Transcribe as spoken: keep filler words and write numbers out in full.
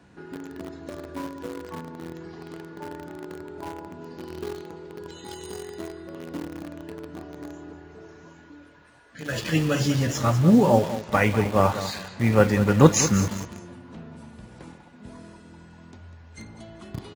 Vielleicht kriegen wir hier jetzt Ramu auch beigebracht, wie wir den benutzen.